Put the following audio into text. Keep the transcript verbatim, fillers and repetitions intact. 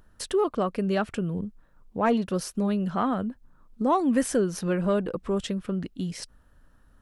It's two o'clock in the afternoon. While it was snowing hard, long whistles were heard approaching from the east.